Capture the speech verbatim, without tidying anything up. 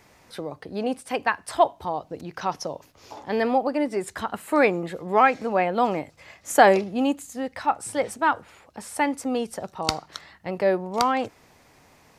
to rock it. You need to take that top part that you cut off, and then what we're going to do is cut a fringe right the way along it. So you need to cut slits about a centimetre apart and go right